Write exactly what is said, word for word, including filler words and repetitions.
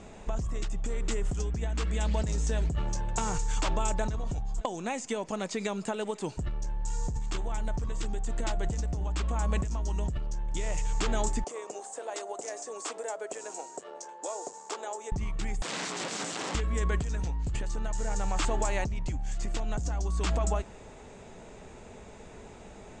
Bastate payday flow be no be am on insem. Ah, about than oh, nice girl pan a chingam taleboto. You wanna finish me to car, but Jennifer what to pay me them I know. Yeah, when I to came move sell I will get soon see but I be home. Wow, when now you degrees. Yeah, we be journey home. Just on a brand, I'm so why I need you. See from that side was so power.